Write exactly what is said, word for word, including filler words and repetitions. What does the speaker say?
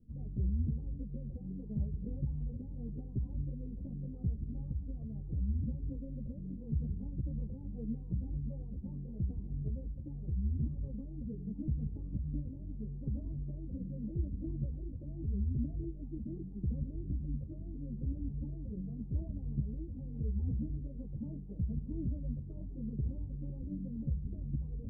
Approval and social, but class that don't even make sense.